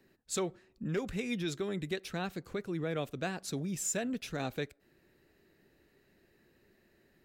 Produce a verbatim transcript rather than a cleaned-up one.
So no page is going to get traffic quickly right off the bat. So we send traffic